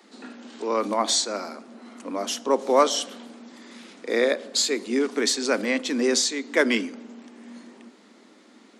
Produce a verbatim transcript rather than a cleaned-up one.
a nossa, o nosso propósito é seguir precisamente nesse caminho.